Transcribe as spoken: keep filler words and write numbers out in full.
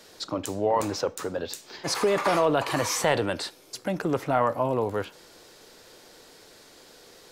It's going to warm this up for a minute. Scrape down all that kind of sediment. Sprinkle the flour all over it.